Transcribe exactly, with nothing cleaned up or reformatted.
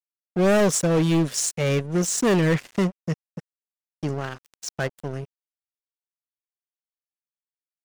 Well, so you've saved the sinner. He laughed spitefully.